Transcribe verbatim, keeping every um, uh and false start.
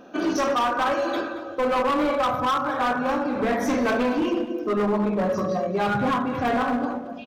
जब बात आई तो लोगों ने एक अफवाह फैला दिया कि वैक्सीन लगेगी तो लोगों की डेथ हो जाएगी। आपके यहाँ भी फैला होगा?